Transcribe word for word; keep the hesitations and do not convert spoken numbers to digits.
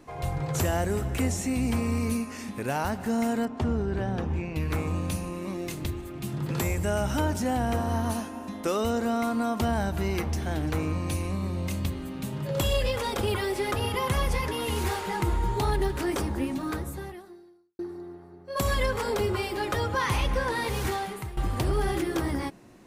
चारु किसी रागर तू रागिणी निद हजा तोर नबाबी ठाणी